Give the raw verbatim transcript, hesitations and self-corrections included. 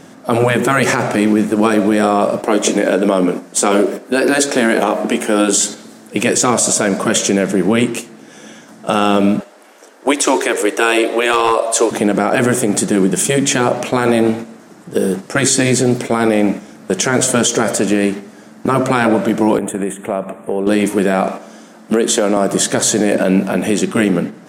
And we're very happy with the way we are approaching it at the moment. So let, let's clear it up, because it gets asked the same question every week. Um, we talk every day. We are talking about everything to do with the future, planning the pre-season, planning the transfer strategy. No player would be brought into this club or leave without Maurizio and I discussing it and, and his agreement.